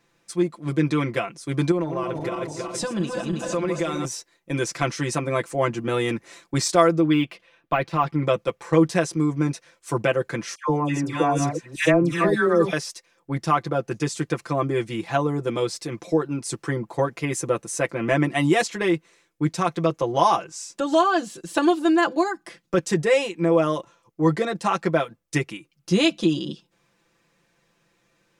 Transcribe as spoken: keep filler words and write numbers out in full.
This week, we've been doing guns. We've been doing a lot of guns. So many guns. So many guns in this country, something like four hundred million. We started the week by talking about the protest movement for better control on guns. And for your request, we talked about the District of Columbia v. Heller, the most important Supreme Court case about the Second Amendment. And yesterday, we talked about the laws. The laws, some of them that work. But today, Noelle, we're going to talk about Dickie. Dickie?